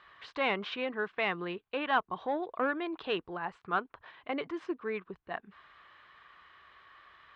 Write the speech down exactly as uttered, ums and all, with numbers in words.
Stan, she and her family ate up a whole ermine cape last month, and it disagreed with them.